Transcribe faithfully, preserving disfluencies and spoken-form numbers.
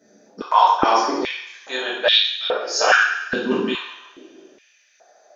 asking to give it back, but decided it would be